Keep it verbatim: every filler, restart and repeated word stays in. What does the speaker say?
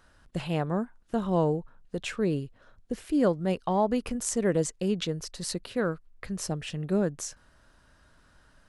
The hammer, the hoe, the tree, the field may all be considered as agents to secure consumption goods.